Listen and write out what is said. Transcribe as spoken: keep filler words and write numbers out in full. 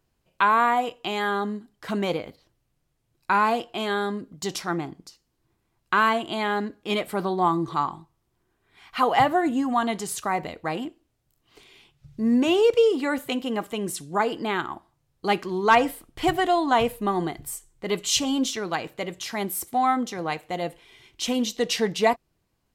I am committed. I am determined. I am in it for the long haul. However you want to describe it, right? Maybe you're thinking of things right now, like life, pivotal life moments that have changed your life, that have transformed your life, that have changed the trajectory